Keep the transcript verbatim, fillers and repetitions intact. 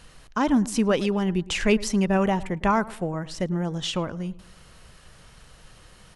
I don't see what you want to be traipsing about after dark for, said Marilla shortly.